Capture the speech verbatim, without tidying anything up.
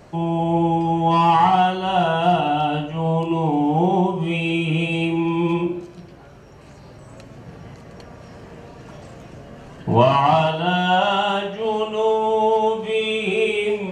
وعلى جنوبهم وعلى